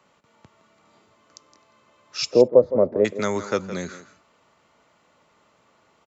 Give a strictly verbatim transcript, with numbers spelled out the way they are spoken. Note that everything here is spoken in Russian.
что посмотреть на выходных